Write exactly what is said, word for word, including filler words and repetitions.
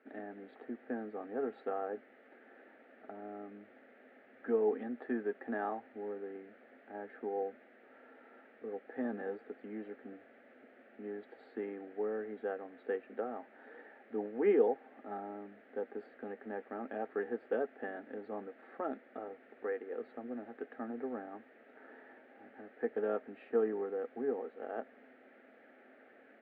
and these two pins on the other side um, go into the canal where the actual little pin is that the user can use to see where he's at on the station dial. The wheel um, that this is going to connect around after it hits that pin is on the front of the radio, so I'm going to have to turn it around and kind of pick it up and show you where that wheel is at.